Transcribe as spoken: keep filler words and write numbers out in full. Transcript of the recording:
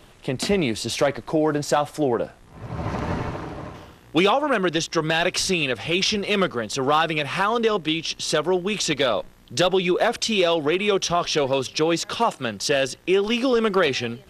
continues to strike a chord in South Florida. We all remember this dramatic scene of Haitian immigrants arriving at Hallandale Beach several weeks ago. W F T L radio talk show host Joyce Kaufman says illegal immigration